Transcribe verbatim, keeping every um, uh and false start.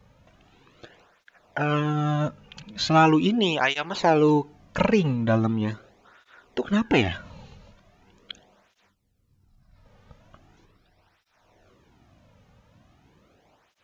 Uh, selalu ini ayamnya selalu kering dalamnya. Itu kenapa ya?